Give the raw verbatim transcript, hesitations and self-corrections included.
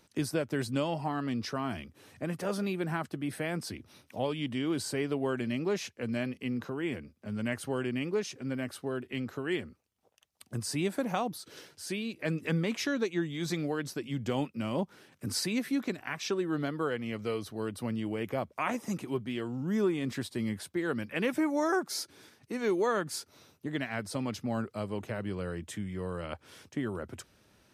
is that there's no harm in trying. And it doesn't even have to be fancy. All you do is say the word in English and then in Korean, and the next word in English and the next word in Korean. And see if it helps. See, and, and make sure that you're using words that you don't know, and see if you can actually remember any of those words when you wake up. I think it would be a really interesting experiment. And if it works, if it works, you're going to add so much more uh, vocabulary to your uh, to your repertoire.